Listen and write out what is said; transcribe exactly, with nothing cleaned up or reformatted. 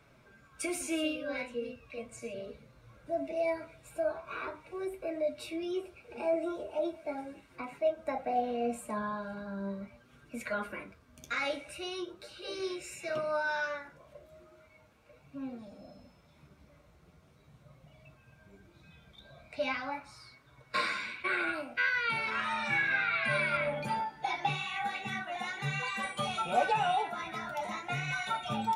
to see what he could see. The bear saw apples in the trees and he ate them. I think the bear saw his girlfriend. I think he saw... Hmm... Palace. Here we go.